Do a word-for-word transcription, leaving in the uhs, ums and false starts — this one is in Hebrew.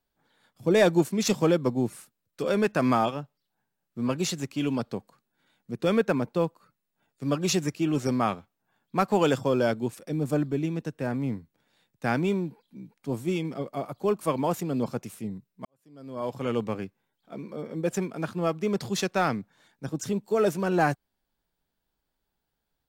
חולה הגוף, מי שחולה בגוף, תואם את המר ומרגיש את זה כאילו מתוק. ותואם את המתוק ומרגיש את זה כאילו זה מר. מה קורה לחולי הגוף? הם מבלבלים את הטעמים. טעמים טובים, הכל כבר, מה עושים לנו החטיפים? מה עושים לנו האוכל הלא בריא? בעצם אנחנו מאבדים את תחוש הטעם. אנחנו צריכים כל הזמן לה...